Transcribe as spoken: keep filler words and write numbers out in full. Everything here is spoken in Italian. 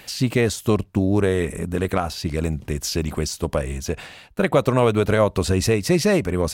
classiche storture e delle classiche lentezze di questo paese. tre quattro nove due tre otto sei sei sei sei per i vostri